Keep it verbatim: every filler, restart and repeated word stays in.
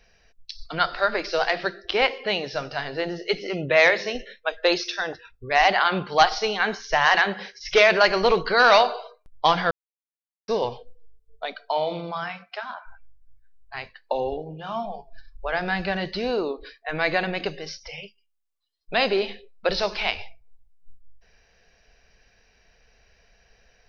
I'm not perfect, so I forget things sometimes. It's, it's embarrassing. My face turns red. I'm blushing. I'm sad. I'm scared like a little girl on her stool. Like, oh my God. Like, oh no. What am I going to do? Am I going to make a mistake? Maybe, but it's okay.